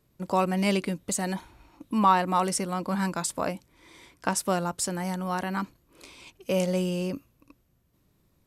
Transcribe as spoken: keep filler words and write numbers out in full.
kolme nelikymppisen maailma oli silloin, kun hän kasvoi, kasvoi lapsena ja nuorena. Eli